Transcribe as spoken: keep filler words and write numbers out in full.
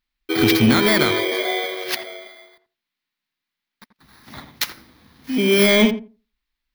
Christina Räder. Yeah.